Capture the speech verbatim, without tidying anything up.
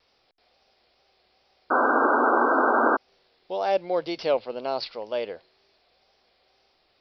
We'll add more detail for the nostril later.